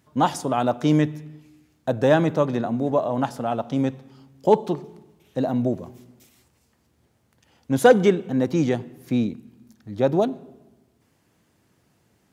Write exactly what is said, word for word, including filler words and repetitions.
نحصل على قيمة الديامتر للأنبوبة أو نحصل على قيمة قطر الأنبوبة. نسجل النتيجة في الجدول.